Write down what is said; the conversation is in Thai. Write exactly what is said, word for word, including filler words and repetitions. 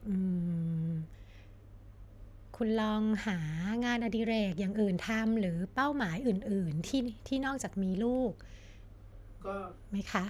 อืมคุณลองหางานอดิเรกอย่างอื่นทำหรือเป้าหมายอื่นๆที่ที่นอกจากมีลูกก็ไหมคะ